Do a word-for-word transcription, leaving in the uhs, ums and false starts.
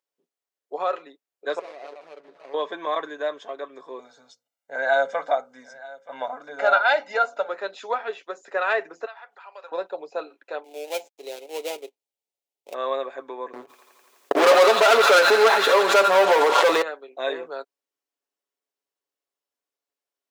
وهارلي ده هو فيلم هارلي ده مش عجبني خالص يا اسطى، يعني انا اتفرجت على الديزل اما هارلي ده كان عادي يا اسطى، ما كانش وحش بس كان عادي، بس انا بحب محمد رمضان كممثل كممثل يعني هو جامد. اه وانا بحبه برضه. ورمضان بقى له سنتين وحش قوي من ساعه ما هو بطل يعمل. ايوه